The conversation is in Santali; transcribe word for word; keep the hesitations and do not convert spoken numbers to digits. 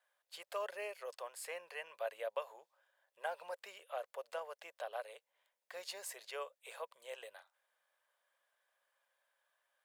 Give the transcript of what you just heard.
ᱪᱤᱛᱚᱨ ᱨᱮ ᱨᱚᱛᱚᱱ ᱥᱮᱱ ᱨᱮᱱ ᱵᱟᱨᱭᱟ ᱵᱟᱹᱦᱩ ᱱᱟᱜᱢᱚᱛᱤ ᱟᱨ ᱯᱚᱫᱽᱫᱟᱵᱚᱛᱤ ᱛᱟᱞᱟᱨᱮ ᱠᱟᱹᱭᱡᱟᱹ ᱥᱤᱨᱡᱟᱹᱣ ᱮᱦᱚᱵ ᱧᱮᱞ ᱞᱮᱱᱟ ᱾